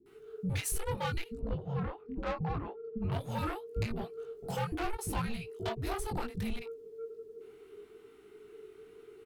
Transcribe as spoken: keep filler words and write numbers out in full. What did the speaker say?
মিশ্র মানে କୋହର ଡଗର ନହର ଏବଂ ଖଣ୍ଡର ଶୈଳୀ ଅଭ୍ୟାସ କରିଥିଲେ।